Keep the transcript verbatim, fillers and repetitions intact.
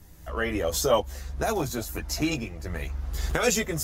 radio. So that was just fatiguing to me. Now, as you can